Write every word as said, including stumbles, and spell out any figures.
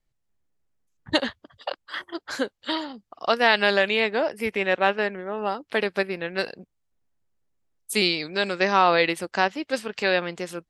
O sea, no lo niego, sí tiene razón mi mamá, pero pues sí, no, no, sí, no nos dejaba ver eso casi, pues porque obviamente eso